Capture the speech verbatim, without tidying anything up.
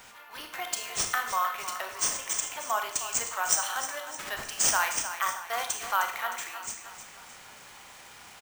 We produce and market over sixty commodities across one hundred fifty sites and thirty-five countries.